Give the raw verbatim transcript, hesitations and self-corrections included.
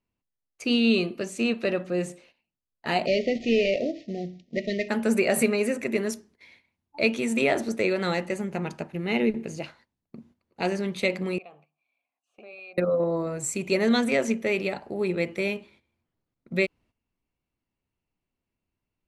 Sí, pues sí, pero pues a ese sí, uf, no, depende cuántos días. Si me dices que tienes X días, pues te digo, no, vete a Santa Marta primero y pues ya, haces un check muy grande. Pero si tienes más días, sí te diría, uy, vete,